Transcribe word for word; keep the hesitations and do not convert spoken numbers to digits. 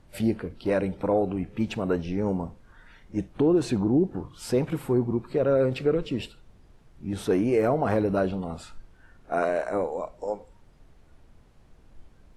Fica, que era em prol do impeachment da Dilma. E todo esse grupo sempre foi o grupo que era antigarotista. Isso aí é uma realidade nossa.